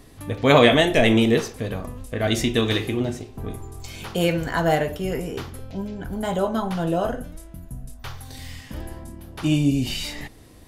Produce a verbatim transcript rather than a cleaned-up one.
Después, obviamente, hay miles, pero, pero ahí sí tengo que elegir una, sí. Eh, a ver, ¿qué, un, ¿un aroma, un olor? Y